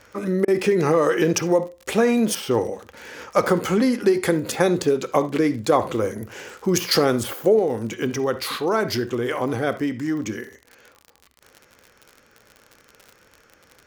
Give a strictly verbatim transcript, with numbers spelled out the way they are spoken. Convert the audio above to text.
making her into a plain sort, a completely contented ugly duckling who's transformed into a tragically unhappy beauty.